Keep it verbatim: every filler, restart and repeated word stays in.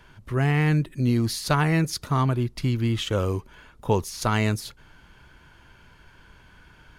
brand new science comedy T V show called Science